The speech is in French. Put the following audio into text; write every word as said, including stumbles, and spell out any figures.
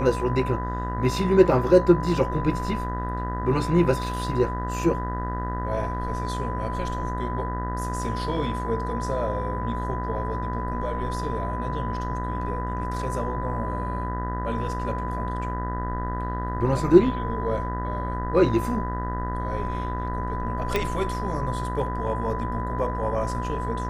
là sur le déclin. Mais s'ils lui mettent un vrai top dix, genre compétitif, Benoît Saint-Denis va se sur civière, sûr. Ouais, après c'est sûr. Mais après, je trouve que bon, c'est le show, il faut être comme ça euh, au micro pour avoir des bons combats à l'U F C, il n'y a rien à dire. Mais je trouve qu'il est, il est très arrogant euh, malgré ce qu'il a pu prendre, tu vois. Benoît Saint-Denis euh, ouais, ouais. Ouais, il est fou. Ouais, il est, il est complètement. Après, il faut être fou hein, dans ce sport pour avoir des bons combats, pour avoir la ceinture, il faut être fou.